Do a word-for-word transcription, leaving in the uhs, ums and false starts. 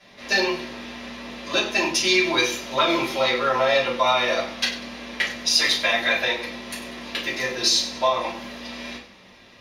Then Lipton tea with lemon flavor, and I had to buy a six pack, I think, to get this bottle.